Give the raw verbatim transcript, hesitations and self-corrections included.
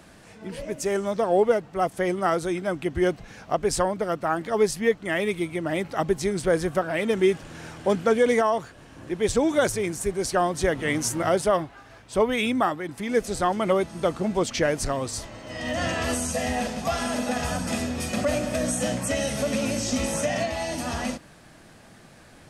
im Speziellen und der Robert Fellner, also Ihnen gebührt ein besonderer Dank. Aber es wirken einige Gemeinden bzw. Vereine mit und natürlich auch die Besuchersdienste, die das Ganze ergänzen. Also so wie immer, wenn viele zusammenhalten, da kommt was Gescheites raus.